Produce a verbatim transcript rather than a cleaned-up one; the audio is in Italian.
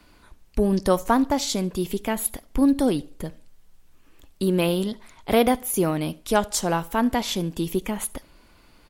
punto fantascientificast punto it, email redazione chiocciola fantascientificast